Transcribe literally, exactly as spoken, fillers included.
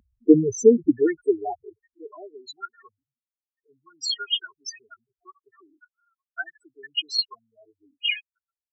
When they saved the drink the water, they always went from him, and when he stretched out his hand to pluck the fruit, back the branches sprang out of reach.